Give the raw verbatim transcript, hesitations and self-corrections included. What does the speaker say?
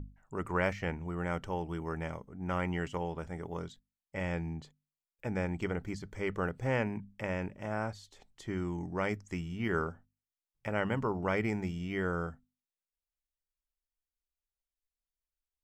regression. We were now told we were now nine years old, I think it was, and and then given a piece of paper and a pen and asked to write the year. And I remember writing the year